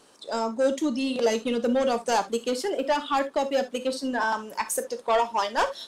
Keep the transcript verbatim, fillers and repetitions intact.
uh, go to the like you know the mode of the application. এটা hard copy application um, accepted করা হয় না,